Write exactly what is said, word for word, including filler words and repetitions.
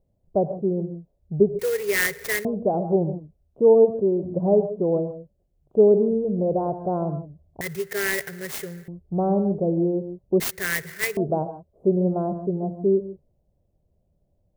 पश्चिम Victoria चांदी का हुम, चोर के घर चोर, चोरी मेरा काम, अधिकार अमसुंग मान गए उस्ताद हाइबा सिनेमा सिंह